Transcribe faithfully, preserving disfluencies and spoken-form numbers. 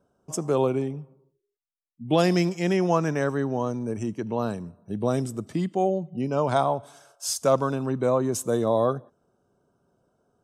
responsibility, blaming anyone and everyone that he could blame. He blames the people. You know how stubborn and rebellious they are.